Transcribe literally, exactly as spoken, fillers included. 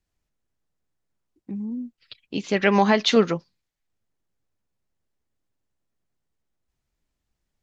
Mm. Y se remoja el churro.